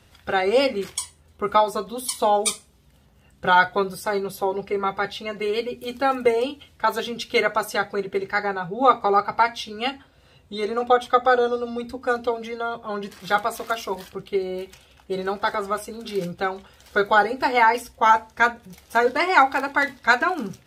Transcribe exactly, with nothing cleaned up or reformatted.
pra ele por causa do sol. Pra quando sair no sol não queimar a patinha dele. E também, caso a gente queira passear com ele pra ele cagar na rua, coloca a patinha. E ele não pode ficar parando no muito canto onde, não, onde já passou o cachorro, porque ele não tá com as vacinas em dia. Então, foi quarenta reais, quatro, cada, saiu dez reais cada, cada um.